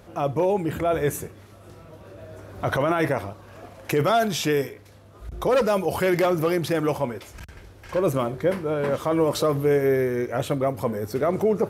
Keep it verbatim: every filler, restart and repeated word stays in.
הבור מכלל עשה. הכוונה היא ככה, כיוון שכל אדם אוכל גם דברים שהם לא חמץ. כל הזמן, כן? אכלנו עכשיו, היה שם גם חמץ וגם קורל תפוח.